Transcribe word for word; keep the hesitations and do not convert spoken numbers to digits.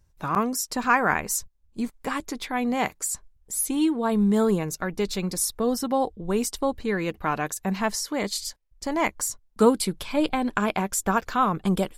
thongs to high-rise. You've got to try Knix. See why millions are ditching disposable, wasteful period products and have switched to Knix. Go to K N I X dot com and get